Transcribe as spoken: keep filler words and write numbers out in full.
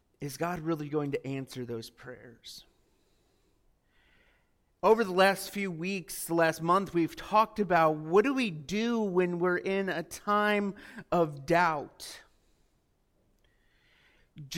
is God really going to answer those prayers? Over the last few weeks, the last month, we've talked about what do we do when we're in a time of doubt?